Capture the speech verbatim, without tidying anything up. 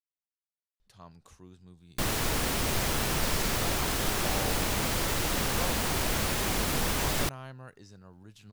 Tom Cruise movie. Oppenheimer is an original